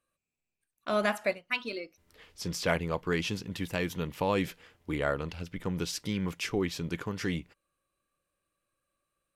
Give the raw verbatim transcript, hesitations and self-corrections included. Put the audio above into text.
Oh, that's brilliant. Thank you, Luke. Since starting operations in two thousand five, We Ireland has become the scheme of choice in the country.